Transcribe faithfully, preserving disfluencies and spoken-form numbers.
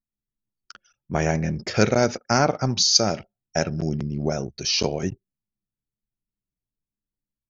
Mae angen cyrraedd ar amser er mwyn i ni weld y sioe.